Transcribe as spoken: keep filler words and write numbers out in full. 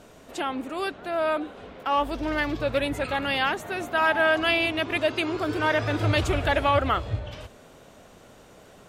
Ce am vrut, au avut mult mai multă dorință ca noi astăzi, dar noi ne pregătim în continuare pentru meciul care va urma.